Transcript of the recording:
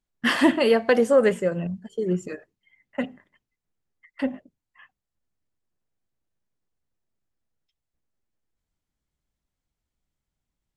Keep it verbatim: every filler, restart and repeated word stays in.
やっぱりそうですよね。おかしいですよね。